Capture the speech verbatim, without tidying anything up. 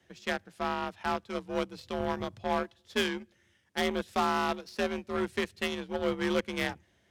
Chapter five, How to Avoid the Storm, Part two. Amos five, seven through fifteen is what we'll be looking at.